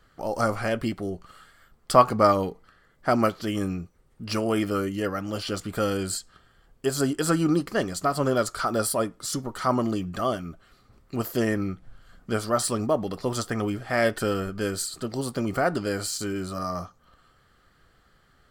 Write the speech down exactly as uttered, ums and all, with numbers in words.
have had people talk about how much they enjoy the year-end list just because it's a it's a unique thing. It's not something that's that's like super commonly done within this wrestling bubble. The closest thing that we've had to this, the closest thing we've had to this is uh,